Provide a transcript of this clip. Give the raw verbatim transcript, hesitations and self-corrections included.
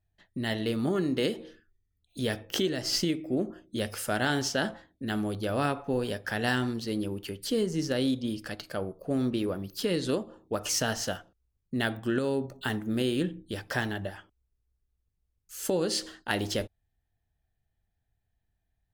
na Le Monde ya kila siku ya Kifaransa na mojawapo ya kalamu zenye uchochezi zaidi katika ukumbi wa michezo wa kisasa, na Globe and Mail ya Canada. Force alichapisha